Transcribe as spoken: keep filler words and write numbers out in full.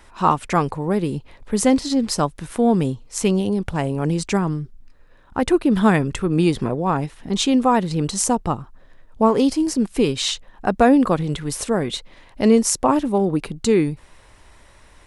half drunk already, presented himself before me, singing and playing on his drum. I took him home to amuse my wife, and she invited him to supper. While eating some fish, a bone got into his throat, and in spite of all we could do,